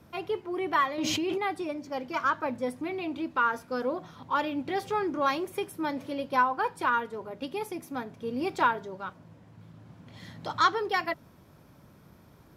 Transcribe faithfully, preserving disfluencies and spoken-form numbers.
है कि पूरी बैलेंस शीट ना चेंज करके आप एडजस्टमेंट एंट्री पास करो और interest on drawing six month के लिए क्या होगा, चार्ज होगा। ठीक है, सिक्स मंथ के लिए चार्ज होगा। तो अब हम क्या करते